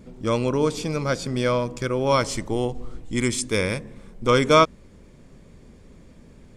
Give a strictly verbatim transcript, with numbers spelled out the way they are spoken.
영으로 신음하시며 괴로워하시고 이르시되 너희가